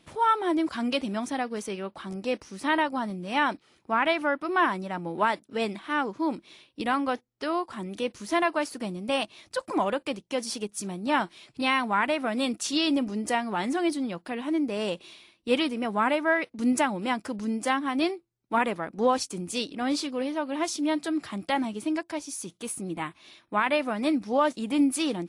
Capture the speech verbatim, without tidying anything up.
포함하는 관계 대명사라고 해서 이걸 관계 부사라고 하는데요. whatever 뿐만 아니라 뭐 what, when, how, whom 이런 것도 관계 부사라고 할 수가 있는데 조금 어렵게 느껴지시겠지만요. 그냥 whatever는 뒤에 있는 문장을 완성해주는 역할을 하는데 예를 들면 whatever 문장 오면 그 문장 하는 whatever, 무엇이든지 이런 식으로 해석을 하시면 좀 간단하게 생각하실 수 있겠습니다. whatever는 무엇이든지 이런